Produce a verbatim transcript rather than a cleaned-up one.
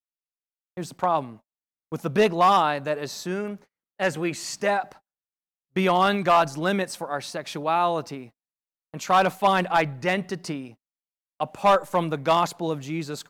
Here's the problem with the big lie that as soon as we step beyond God's limits for our sexuality and try to find identity apart from the gospel of Jesus